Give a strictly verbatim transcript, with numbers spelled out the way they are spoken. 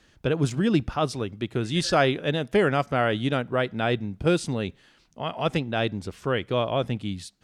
But it was really puzzling because you say, and fair enough, Murray, you don't rate Naden personally. I, I think Naden's a freak. I, I think he's